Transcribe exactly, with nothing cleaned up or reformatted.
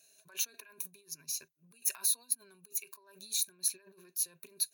большой тренд в бизнесе. Быть осознанным, быть экологичным, исследовать принципы